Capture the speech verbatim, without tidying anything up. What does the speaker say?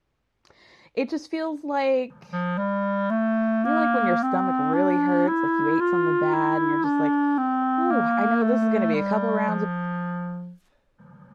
It just feels like, you know, like when your stomach really hurts, like you ate something bad and you're just like, ooh, I know this is going to be a couple rounds of